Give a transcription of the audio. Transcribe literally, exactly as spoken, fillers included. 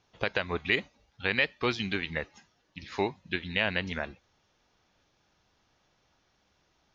Pâte à modeler, Reinette pose une devinette. Il faut deviner un animal.